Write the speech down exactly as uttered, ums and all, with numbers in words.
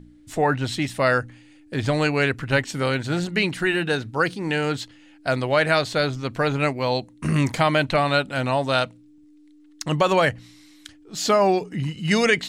forge a ceasefire is the only way to protect civilians. This is being treated as breaking news, and the White House says the president will comment on it and all that. And by the way, so you would ex-